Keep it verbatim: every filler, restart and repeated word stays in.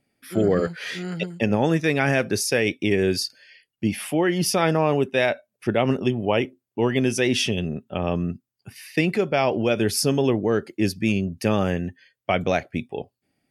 for, mm-hmm, mm-hmm. and the only thing I have to say is before you sign on with that predominantly white organization, um, think about whether similar work is being done by Black people.